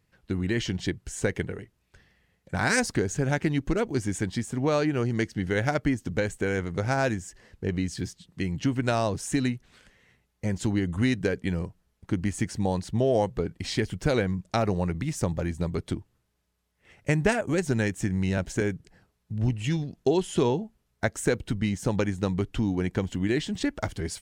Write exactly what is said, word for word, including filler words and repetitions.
the relationship secondary. And I asked her, I said, how can you put up with this? And she said, well, you know, he makes me very happy. It's the best that I've ever had. He's, maybe he's just being juvenile or silly. And so we agreed that, you know, it could be six months more, but she has to tell him, I don't want to be somebody's number two. And that resonates in me. I've said, would you also accept to be somebody's number two when it comes to relationship after his